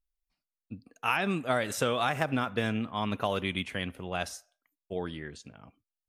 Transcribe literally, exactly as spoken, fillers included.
I'm all right. So I have not been on the Call of Duty train for the last four years now.